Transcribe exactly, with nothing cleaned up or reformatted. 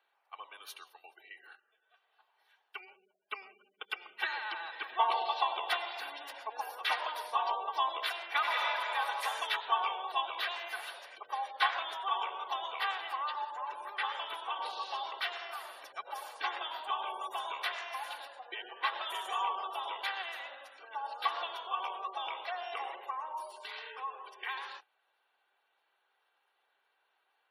I'm a minister from over here.